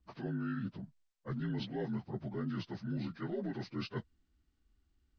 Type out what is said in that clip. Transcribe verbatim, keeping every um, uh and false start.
кто Миритом, одним из главных пропагандистов музыки роботов, то есть